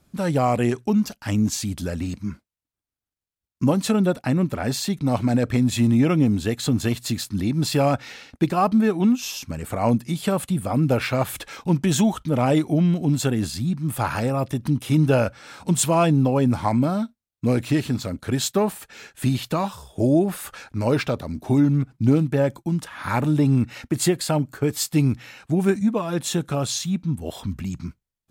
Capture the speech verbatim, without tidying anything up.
Jahre und Einsiedlerleben. neunzehnhunderteinunddreißig, nach meiner Pensionierung im sechsundsechzigsten Lebensjahr, begaben wir uns, meine Frau und ich, auf die Wanderschaft und besuchten reihum unsere sieben verheirateten Kinder, und zwar in Neuenhammer, Neukirchen Sankt Christoph, Viechtach, Hof, Neustadt am Kulm, Nürnberg und Harling, Bezirksamt Kötzting, wo wir überall circa sieben Wochen blieben.